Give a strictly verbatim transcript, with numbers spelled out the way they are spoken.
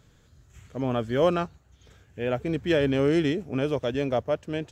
kama unavyoona. E, lakini pia eneo hili unaweza ukajenga apartment